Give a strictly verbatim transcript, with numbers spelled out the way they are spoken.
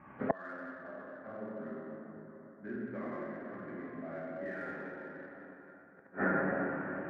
This song is by piano.